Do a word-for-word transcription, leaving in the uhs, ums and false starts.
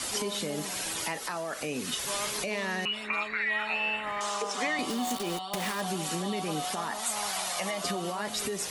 at our age. And it's very easy to have these limiting thoughts and then to watch this